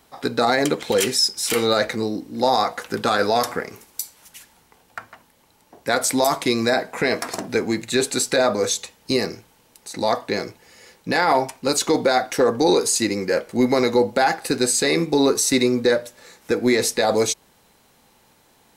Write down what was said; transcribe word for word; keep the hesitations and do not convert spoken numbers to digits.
the die into place so that I can lock the die lock ring. That's locking that crimp that we've just established in. It's locked in. Now let's go back to our bullet seating depth. We want to go back to the same bullet seating depth that we established.